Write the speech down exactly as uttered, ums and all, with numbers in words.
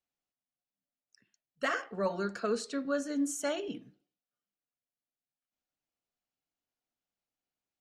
That roller coaster was insane.